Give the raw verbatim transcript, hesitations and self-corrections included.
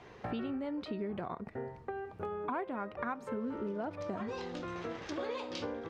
feeding them to your dog. Our dog absolutely loved them.